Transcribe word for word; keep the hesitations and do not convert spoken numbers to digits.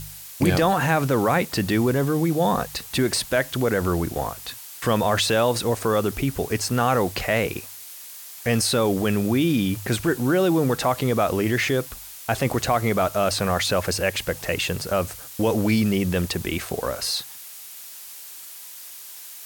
We yep. don't have the right to do whatever we want, to expect whatever we want from ourselves or for other people. It's not okay. And so when we, because really when we're talking about leadership, I think we're talking about us and our selfish expectations of what we need them to be for us.